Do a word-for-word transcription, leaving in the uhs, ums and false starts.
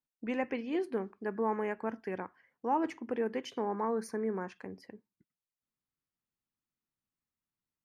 Біля під'їзду, де була моя квартира, лавочку періодично ламали самі мешканці.